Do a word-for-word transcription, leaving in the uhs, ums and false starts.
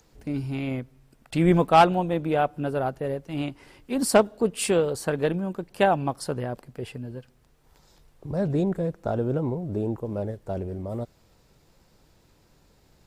हैं, टीवी मुकालमों में भी आप नज़र आते रहते हैं। इन सब कुछ सरगर्मियों का क्या मकसद है आपके पेश नज़र? मैं दीन का एक तालिब इल्म हूँ, दीन को मैंने तालिब इल्माना